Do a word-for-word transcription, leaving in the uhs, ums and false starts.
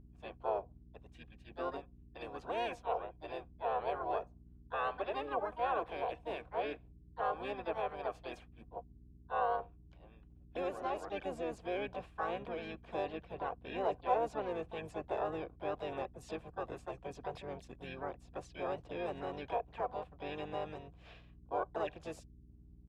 Saint Paul at the T P T building, and it was way smaller than it um, ever was. Um, but it ended up working out okay, I think, right? Um, we ended up having enough space for people. Um, it was nice because it was very defined where you could or could not be. Like, that was one of the things with the other building that was difficult, is like there's a bunch of rooms that you weren't supposed to go into, and then you got in trouble for being in them, and or like it just